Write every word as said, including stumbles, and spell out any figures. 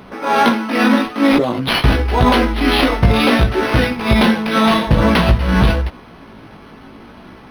Won't you show me everything you know?